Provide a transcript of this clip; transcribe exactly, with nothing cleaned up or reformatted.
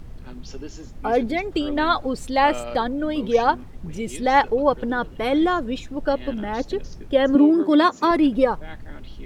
Argentina उसलै stun होई गेआ जिसलै ओह् अपना पैह्ला विश्व कप मैच कैमरून कोला हारी गेआ।